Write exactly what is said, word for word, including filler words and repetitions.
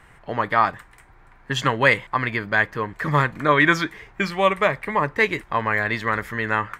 Oh my god. There's no way. I'm gonna give it back to him. Come on. No, he doesn't. He doesn't want it back. Come on, take it. Oh my god, he's running for me now.